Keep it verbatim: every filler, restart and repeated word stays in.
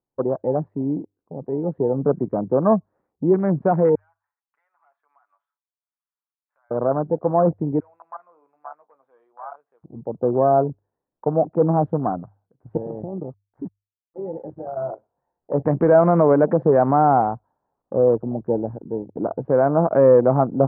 era si, como te digo, si era un replicante o no. Y el mensaje era, ¿qué nos hace humanos? O sea, realmente cómo distinguir un humano de un humano cuando se ve igual, se comporta igual, cómo, ¿qué nos hace humanos? Entonces, sí, o sea, está inspirada en una novela que se llama, eh, como que, la, de, la, serán los, eh, los, los